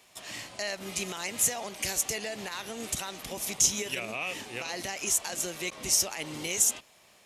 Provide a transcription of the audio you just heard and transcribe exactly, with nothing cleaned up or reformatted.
ähm, die Mainzer und Kasteller Narren dran profitieren, ja, ja. weil da ist also wirklich so ein Nest